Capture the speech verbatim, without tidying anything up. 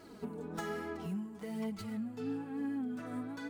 இந்த ஜன்மம்